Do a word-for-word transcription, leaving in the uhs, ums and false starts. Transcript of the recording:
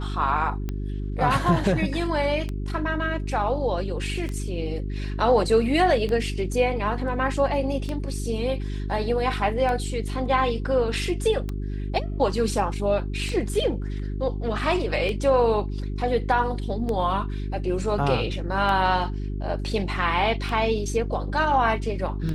孩儿。然后是因为他妈妈找我有事情，然后我就约了一个时间，然后他妈妈说，哎，那天不行，呃，因为孩子要去参加一个试镜。哎，我就想说试镜，我我还以为就他去当童模，呃，比如说给啊，什么呃品牌拍一些广告啊这种。